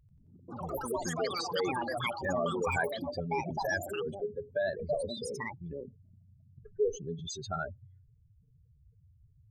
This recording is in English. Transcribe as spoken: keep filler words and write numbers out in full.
He will stay on the high key. I'll do a high key tone movements afterwards, but the fat is also, you know, proportionally just as high.